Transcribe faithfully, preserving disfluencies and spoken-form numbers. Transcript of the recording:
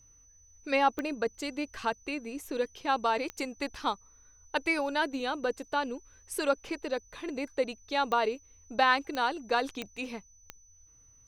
ਮੈਂ ਆਪਣੇ ਬੱਚੇ ਦੇ ਖਾਤੇ ਦੀ ਸੁਰੱਖਿਆ ਬਾਰੇ ਚਿੰਤਤ ਹਾਂ ਅਤੇ ਉਨ੍ਹਾਂ ਦੀਆਂ ਬੱਚਤਾਂ ਨੂੰ ਸੁਰੱਖਿਅਤ ਰੱਖਣ ਦੇ ਤਰੀਕਿਆਂ ਬਾਰੇ ਬੈਂਕ ਨਾਲ ਗੱਲ ਕੀਤੀ ਹੈ।